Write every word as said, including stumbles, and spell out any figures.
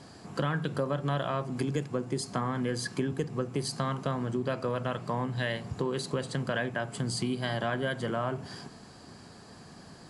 Current governor of Gilgit Baltistan इस गिलगित बल्तिस्तान का मौजूदा गवर्नर कौन है? तो इस क्वेश्चन का राइट ऑप्शन सी है, राजा जलाल